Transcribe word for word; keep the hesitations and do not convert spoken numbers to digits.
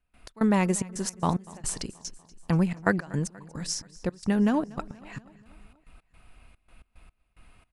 were magazines of small necessities, and we had our guns, of course. There was no knowing what might happen.